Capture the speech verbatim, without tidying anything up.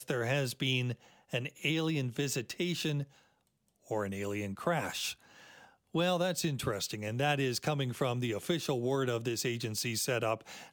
there has been an alien visitation or an alien crash. Well, that's interesting, and that is coming from the official word of this agency set up